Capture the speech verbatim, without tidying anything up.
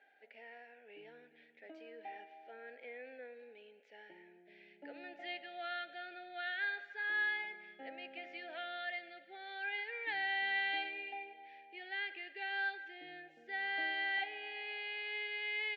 to carry on, try to have fun in the meantime. Come and take a walk on the wild side, let me kiss you hard in the pouring rain. You like your girls insane.